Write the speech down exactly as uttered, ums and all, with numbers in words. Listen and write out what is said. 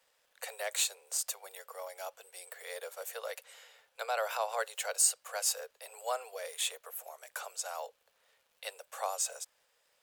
connections to when you're growing up and being creative. I feel like no matter how hard you try to suppress it, in one way, shape, or form, it comes out in the process.